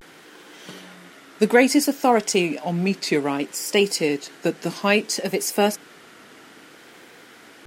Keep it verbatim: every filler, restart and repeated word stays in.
The greatest authority on meteorites stated that the height of its first